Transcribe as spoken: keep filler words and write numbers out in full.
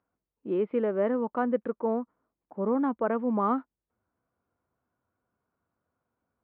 ஏசில வேற உக்காந்துட்டு இருக்கோம். கொரோனா பரவுமா?